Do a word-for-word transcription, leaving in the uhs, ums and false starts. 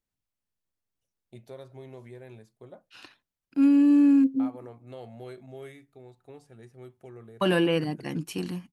¿Y tú eras muy noviera en la escuela? Ah, Mm, bueno, no, muy, muy, ¿cómo, cómo se le dice? Muy pololera. pololera acá en Chile.